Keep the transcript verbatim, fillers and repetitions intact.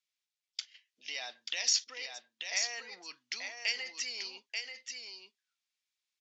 They are desperate, they are desperate and will do anything, will do anything